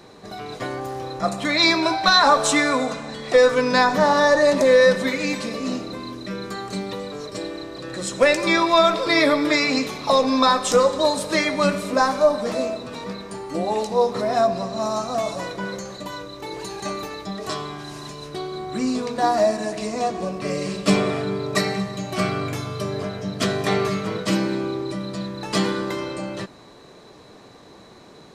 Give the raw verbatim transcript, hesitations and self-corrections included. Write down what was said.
I dream about you every night and every day, 'cause when you were near me, all my troubles, they would fly away. Oh, Grandma, reunite again one day.